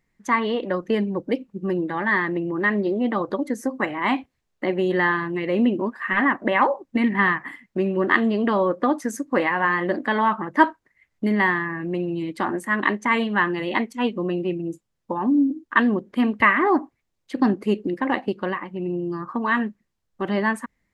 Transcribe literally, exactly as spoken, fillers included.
Chay ấy, đầu tiên mục đích của mình đó là mình muốn ăn những cái đồ tốt cho sức khỏe ấy. Tại vì là ngày đấy mình cũng khá là béo nên là mình muốn ăn những đồ tốt cho sức khỏe và lượng calo của nó thấp. Nên là mình chọn sang ăn chay, và ngày đấy ăn chay của mình thì mình có ăn một thêm cá thôi. Chứ còn thịt, các loại thịt còn lại thì mình không ăn. Một thời gian sau